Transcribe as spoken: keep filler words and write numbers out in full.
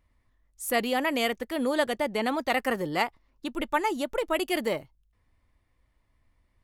சரியான நேரத்துக்கு நூலகத்த தெனமும் திறக்கறது இல்ல, இப்படி பண்ணா எப்படி படிக்கிறது?